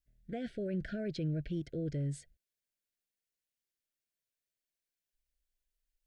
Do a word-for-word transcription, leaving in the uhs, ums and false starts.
therefore encouraging repeat orders.